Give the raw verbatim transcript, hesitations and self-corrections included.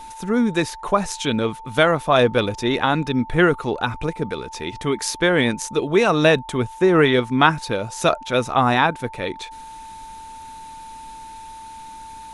through this question of verifiability and empirical applicability to experience that we are led to a theory of matter such as I advocate.